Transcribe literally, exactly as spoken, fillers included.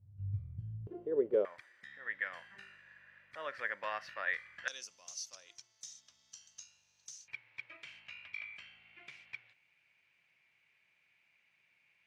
Here we go. Here we go. That looks like a boss fight. That is a boss fight.